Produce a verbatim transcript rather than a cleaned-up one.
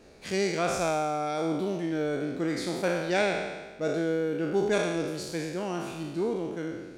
créé grâce à, au don d'une collection familiale bah de, de beau-père de notre vice-président, hein, Philippe Dault. Donc, euh,